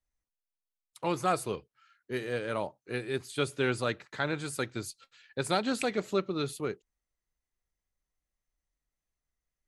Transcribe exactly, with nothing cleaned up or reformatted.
Oh, it's not slow at all. It's just there's like kind of just like this. It's not just like a flip of the switch.